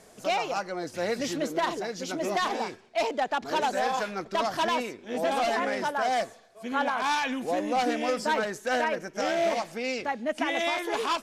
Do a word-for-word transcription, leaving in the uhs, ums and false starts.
حاجه ما يستاهلش. مش مستاهله مش مستاهله. اهدى. طب خلاص طب خلاص والله ما يستاهل. فين العقل وفين والله مرسي ما يستاهل انك تروح فيه. طيب نطلع لفاصل.